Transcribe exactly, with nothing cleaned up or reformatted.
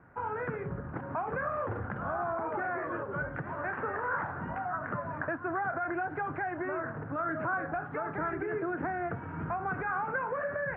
Holy! Oh no! Oh, okay. It's a wrap! It's a wrap, baby. Let's go, K B. Fleur is hype. Let's go, K B. Trying to get into his head. Oh my God! Oh no! Wait a minute!